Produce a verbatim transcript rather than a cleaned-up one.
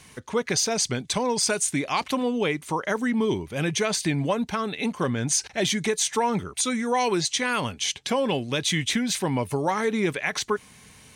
A quick assessment, Tonal sets the optimal weight for every move and adjusts in one-pound increments as you get stronger, so you're always challenged. Tonal lets you choose from a variety of expert...